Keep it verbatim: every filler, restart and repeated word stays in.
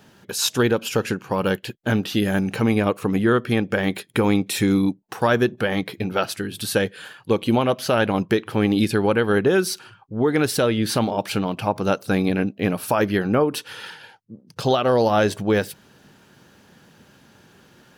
a straight up structured product, M T N, coming out from a European bank, going to private bank investors to say, look, you want upside on Bitcoin, Ether, whatever it is, we're going to sell you some option on top of that thing in a, in a five-year note, collateralized with